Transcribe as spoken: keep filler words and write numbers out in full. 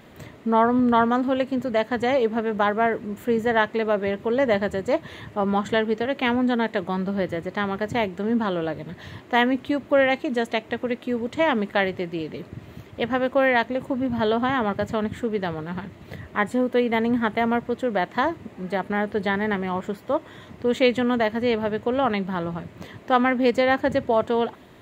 নরম নর্মাল হলে কিন্তু দেখা যায় এভাবে বারবার ফ্রিজে রাখলে বা বের করলে দেখা যায় যে মশলার ভিতরে কেমন যেন একটা গন্ধ হয়ে যায়, যেটা আমার কাছে একদমই ভালো লাগে না। তাই আমি কিউব করে রাখি, জাস্ট একটা করে কিউব উঠে আমি কারিতে দিয়ে দিই। এভাবে করে রাখলে খুবই ভালো হয়, আমার কাছে অনেক সুবিধা মনে হয়। আর যেহেতু ইদানিং হাতে আমার প্রচুর ব্যথা, যে আপনারা তো জানেন আমি অসুস্থ, তো সেই জন্য দেখা যায় এভাবে করলে অনেক ভালো হয়। তো আমার ভেজে রাখা যে পটল